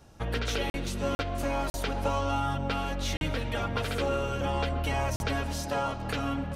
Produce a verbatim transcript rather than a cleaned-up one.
I could change the past with all I'm achieving. Got my foot on gas, never stop competing.